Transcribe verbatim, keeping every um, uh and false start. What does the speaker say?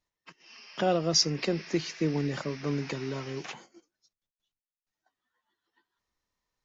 Qqareɣ-asen kan tiktiwin ixelḍen deg allaɣ-iw.